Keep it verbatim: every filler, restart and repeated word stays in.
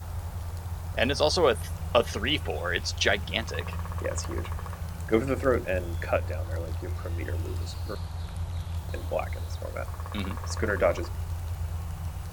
And it's also a a three four. It's gigantic. Yeah, it's huge. Go for the throat and cut down there like your Prometer moves in black in this format. Mm-hmm. Schooner dodges